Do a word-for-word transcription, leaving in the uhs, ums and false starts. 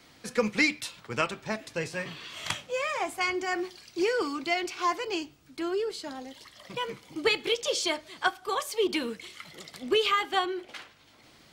It's complete without a pet, they say. Yes, and um, you don't have any, do you, Charlotte? Um, we're British. Uh, of course we do. We have, um,